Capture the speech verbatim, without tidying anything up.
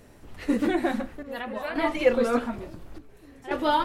Era buono. Non dirlo. Era buono.